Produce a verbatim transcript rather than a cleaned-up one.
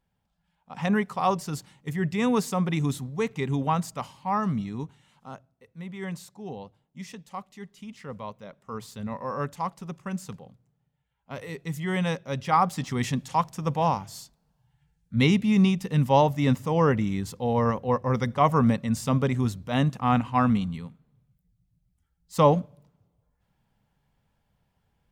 Uh, Henry Cloud says, if you're dealing with somebody who's wicked, who wants to harm you, uh, maybe you're in school, you should talk to your teacher about that person or, or, or talk to the principal. Uh, if you're in a, a job situation, talk to the boss. Maybe you need to involve the authorities or, or, or the government in somebody who's bent on harming you. So,